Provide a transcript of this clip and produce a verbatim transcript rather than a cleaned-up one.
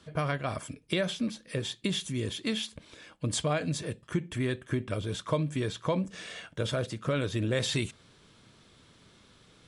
Paragraphen. Erstens, es ist, wie es ist. Und zweitens, et kütt wie et kütt, also es kommt, wie es kommt. Das heißt, die Kölner sind lässig.